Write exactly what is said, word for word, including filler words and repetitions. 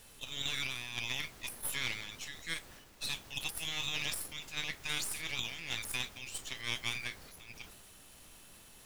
Onu ona göre ayarlayayım istiyorum yani. Çünkü işte burada sana az önce simenterlik dersi veriyordum ama yani sen konuştukça böyle ben de